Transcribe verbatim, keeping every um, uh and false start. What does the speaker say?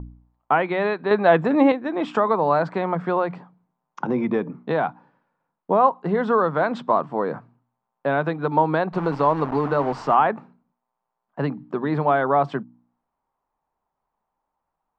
I get it. Didn't I? Didn't he? Didn't he struggle the last game? I feel like. I think he did. Yeah. Well, here's a revenge spot for you, and I think the momentum is on the Blue Devils' side. I think the reason why I rostered